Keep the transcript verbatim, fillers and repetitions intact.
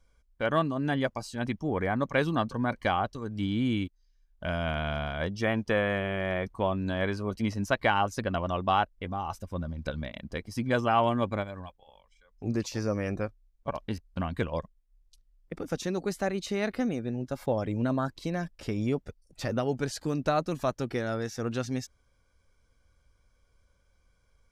però non agli appassionati puri. Hanno preso un altro mercato di eh, gente con i risolutini senza calze che andavano al bar e basta, fondamentalmente, che si gasavano per avere una Porsche. Decisamente. Però esistono anche loro. E poi facendo questa ricerca mi è venuta fuori una macchina che io, cioè, davo per scontato il fatto che l'avessero già smessa.